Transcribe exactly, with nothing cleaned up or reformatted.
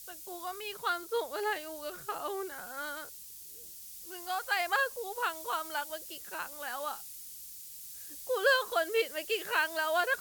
แต่กูก็มีความสุขเวลาอยู่กับเขานะมึงเข้าใจมากกูพังความรักมากี่ครั้งแล้วอ่ะกูเลือกคนผิดมากี่ครั้งแล้วอ่ะถ้า